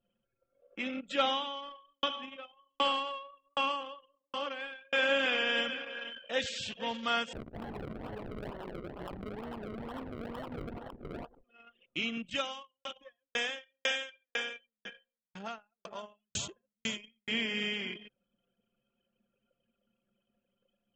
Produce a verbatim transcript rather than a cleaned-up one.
اینجا دیار عشق و مست، اینجا